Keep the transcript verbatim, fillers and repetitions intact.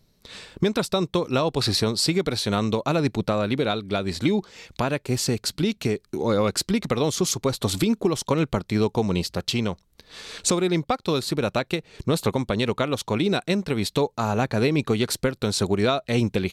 Mientras tanto, la oposición sigue presionando a la diputada liberal Gladys Liu para que se explique, o explique, perdón, sus supuestos vínculos con el Partido Comunista Chino. Sobre el impacto del ciberataque, nuestro compañero Carlos Colina entrevistó al académico y experto en seguridad e inteligencia